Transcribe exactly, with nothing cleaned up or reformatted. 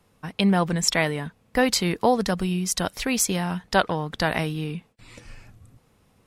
in Melbourne, Australia. Go to all the w s dot three c r dot org dot a u.